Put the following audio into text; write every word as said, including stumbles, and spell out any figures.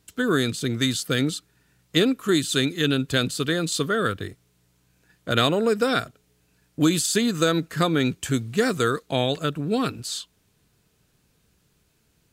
experiencing these things increasing in intensity and severity. And not only that, we see them coming together all at once.